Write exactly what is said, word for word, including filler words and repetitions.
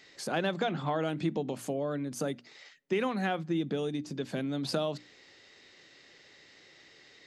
And I've gotten hard on people before, and it's like they don't have the ability to defend themselves.